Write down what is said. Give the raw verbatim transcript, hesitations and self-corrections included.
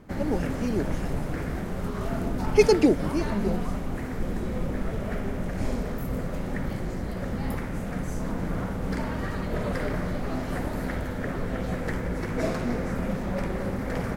แล้วหนูเห็นพี่อยู่ไหนพี่ก็อยู่พี่คนเดียว